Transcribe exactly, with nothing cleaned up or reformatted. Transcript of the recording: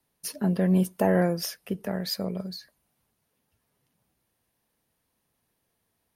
underneath Darrell's guitar solos.